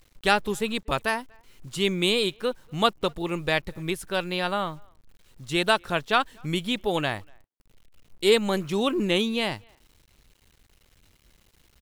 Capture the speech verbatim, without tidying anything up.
क्या तुसें गी पता ऐ जे में इक म्हत्तवपूर्ण बैठक मिस करने आह्‌ला आं जेह्दा खर्चा मिगी पौना ऐ? एह् मंजूर नेईं ऐ।